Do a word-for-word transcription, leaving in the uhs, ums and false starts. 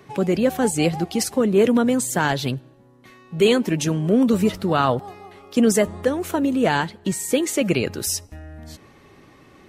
poderia fazer do que escolher uma mensagem dentro de um mundo virtual que nos é tão familiar e sem segredos.